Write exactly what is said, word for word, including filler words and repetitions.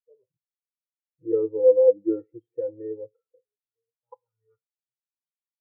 İyi o zaman abi, görüşürüz, kendine iyi bak.